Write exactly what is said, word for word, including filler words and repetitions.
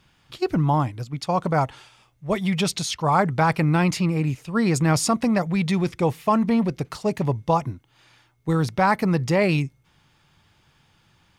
Keep in mind, as we talk about what you just described back in nineteen eighty-three is now something that we do with GoFundMe with the click of a button. Whereas back in the day,